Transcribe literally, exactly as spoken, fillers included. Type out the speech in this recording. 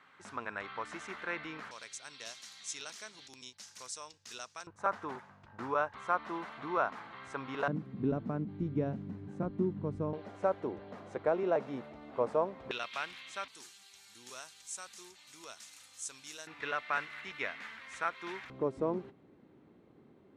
mengenai posisi trading forex Anda, silakan hubungi nol delapan satu dua satu dua sembilan delapan tiga satu nol satu. Sekali lagi, nol delapan satu dua satu dua sembilan delapan tiga satu nol